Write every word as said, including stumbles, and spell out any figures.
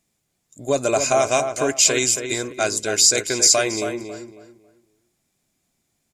Guadalajara purchased him as their second signing.